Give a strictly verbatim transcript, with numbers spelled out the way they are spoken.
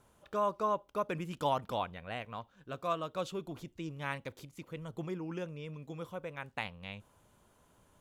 ก็ก็ก็เป็นพิธีกรก่อนอย่างแรกเนาะแล้วก็แล้วก็ช่วยกูคิดธีมงานกับคิดซีเควนต์หน่อยกูไม่รู้เรื่องนี้มึงกูไม่ค่อยไปงานแต่งไง